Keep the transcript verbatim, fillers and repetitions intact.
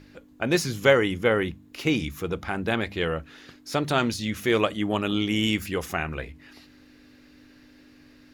And this is very, very key for the pandemic era. Sometimes you feel like you want to leave your family.